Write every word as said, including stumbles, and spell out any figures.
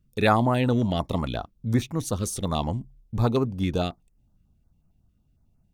രാമായണവും മാത്രമല്ല, വിഷ്ണു സഹസ്രനാമം, ഭഗവദ്ഗീത